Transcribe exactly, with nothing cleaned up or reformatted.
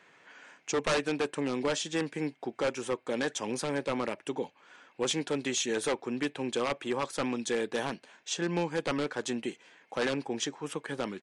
조 바이든 대통령과 시진핑 국가주석 간의 정상회담을 앞두고 워싱턴 디씨에서 군비 통제와 비확산 문제에 대한 실무 회담을 가진 뒤 관련 공식 후속 회담을